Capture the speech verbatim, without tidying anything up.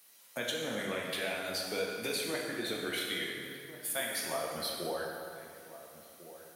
I generally like jazz, but this record is oversteered. Thanks, Loudness Ward.